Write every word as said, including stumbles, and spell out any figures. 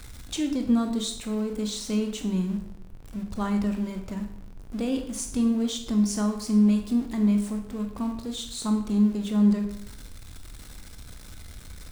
"You did not destroy the Sagemen," replied Ornette. "They extinguished themselves in making an effort to accomplish something beyond their